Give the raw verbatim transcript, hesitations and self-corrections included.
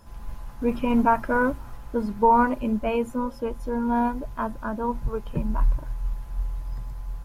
Rickenbacker was born in Basel, Switzerland as Adolf Rickenbacker.